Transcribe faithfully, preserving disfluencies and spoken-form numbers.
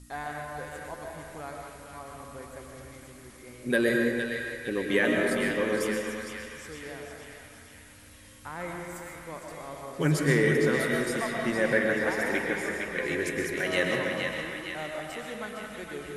And some other people, I can't remember exactly the names of the game. Dale, colombianos y todo eso. So yeah, I forgot what I was. Bueno, es que Estados Unidos tiene reglas más estrictas que vives que España, ¿no?